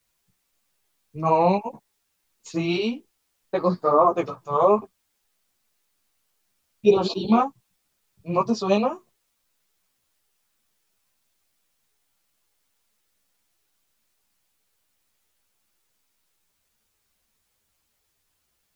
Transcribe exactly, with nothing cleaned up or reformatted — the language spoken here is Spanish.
No, sí, te costó, te costó. Hiroshima, ¿no te suena?